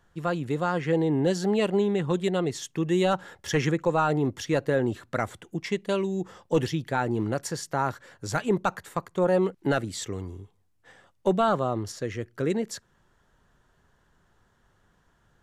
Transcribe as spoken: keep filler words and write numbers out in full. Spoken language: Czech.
bývají vyváženy nezměrnými hodinami studia, přežvikováním přijatelných pravd učitelů, odříkáním na cestách, za impact faktorem na výsluní. Obávám se, že klinické